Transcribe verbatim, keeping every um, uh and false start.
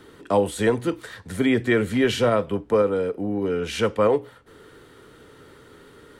ausente, deveria ter viajado para o Japão.